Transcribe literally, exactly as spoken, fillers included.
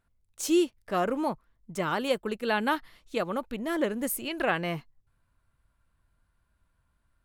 சீ கருமம், ஜாலியா குளிக்கலான்னா எவனோ பின்னால இருந்து சீண்டறானே.